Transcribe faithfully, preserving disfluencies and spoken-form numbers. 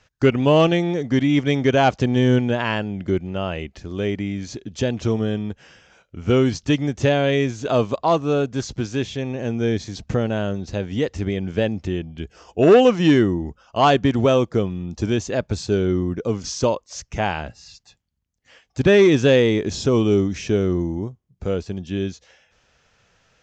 Good morning, good evening, good afternoon, and good night, ladies, gentlemen, those dignitaries of other disposition and those whose pronouns have yet to be invented. All of you, I bid welcome to this episode of Sots Cast. Today is a solo show, personages.